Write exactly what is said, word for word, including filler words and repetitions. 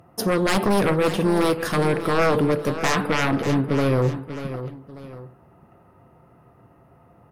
were likely originally colored gold with the background in blue.